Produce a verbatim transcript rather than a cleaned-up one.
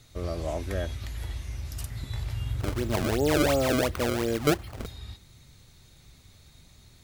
là gọn gàng. Cái mẫu cây bút